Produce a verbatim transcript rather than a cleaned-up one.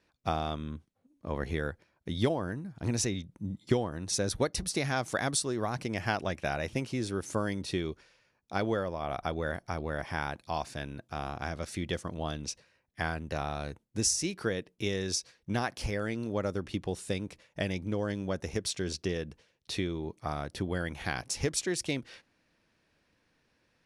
um, over here. Yorn, I'm going to say Yorn, says, what tips do you have for absolutely rocking a hat like that? I think he's referring to, I wear a lot of, I wear, I wear a hat often. Uh, I have a few different ones. And uh, the secret is not caring what other people think and ignoring what the hipsters did to, uh, to wearing hats. Hipsters came...